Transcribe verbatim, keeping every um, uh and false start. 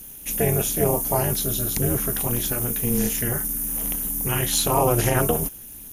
Stainless steel appliances is new for twenty seventeen this year. Nice solid handle.